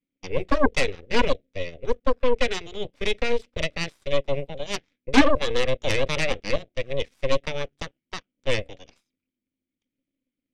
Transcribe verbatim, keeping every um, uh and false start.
無関係のなるっていう、全く関係ないものを繰り返し繰り返しするということで、なるがなるとよだれがなるっていうふうにすり替わっちゃったということです。